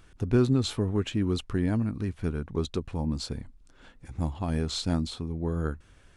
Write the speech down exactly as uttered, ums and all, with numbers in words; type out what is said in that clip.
The business for which he was preeminently fitted was diplomacy, in the highest sense of the word.